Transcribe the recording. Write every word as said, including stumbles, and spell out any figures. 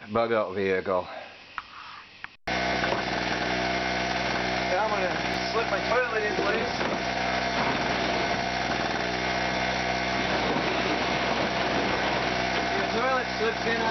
bug out vehicle. Now I'm going to slip my toilet in place. The toilet slips in